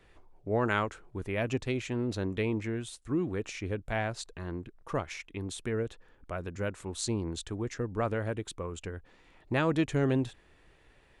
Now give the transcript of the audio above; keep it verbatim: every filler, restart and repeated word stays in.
worn out with the agitations and dangers through which she had passed, and crushed in spirit by the dreadful scenes to which her brother had exposed her, now determined